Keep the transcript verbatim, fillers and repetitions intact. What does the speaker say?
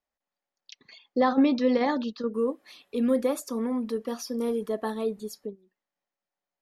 L'armée de l'air du Togo est modeste en nombre de personnel et d'appareils disponibles.